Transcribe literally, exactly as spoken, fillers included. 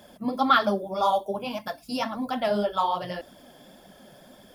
มึงก็มาลงรอกูเนี่ยไงแต่เที่ยงแล้วมึงก็เดินรอไปเลย